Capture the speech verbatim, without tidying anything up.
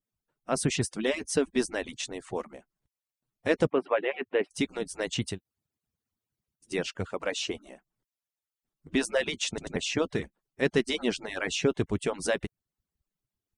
осуществляется в безналичной форме. Это позволяет достигнуть значительных издержках обращения. Безналичные расчеты – это денежные расчеты путем записи